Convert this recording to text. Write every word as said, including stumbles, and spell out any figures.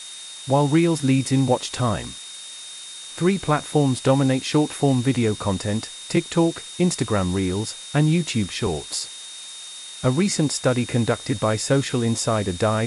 while Reels leads in watch time. Three platforms dominate short-form video content: TikTok, Instagram Reels, and YouTube Shorts. A recent study conducted by Social Insider D I